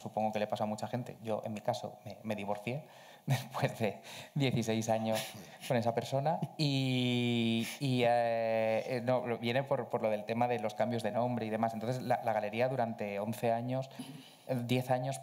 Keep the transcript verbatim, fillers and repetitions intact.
Supongo que le pasó a mucha gente. Yo, en mi caso, me, me divorcié después de dieciséis años con esa persona y, y eh, no, viene por, por lo del tema de los cambios de nombre y demás. Entonces, la, la galería durante once años, diez años,